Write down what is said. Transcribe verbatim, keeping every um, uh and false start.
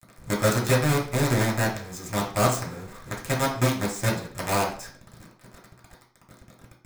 Because a general theory of happiness is not possible, it cannot be the subject of art.